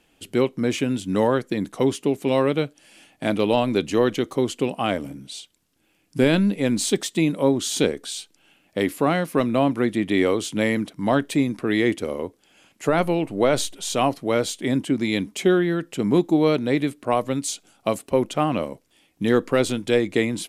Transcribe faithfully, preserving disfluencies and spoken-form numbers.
built missions north in coastal Florida and along the Georgia coastal islands. Then, in sixteen oh six, a friar from Nombre de Dios named Martin Prieto traveled west-southwest into the interior Timucua native province of Potano, near present-day Gainesville.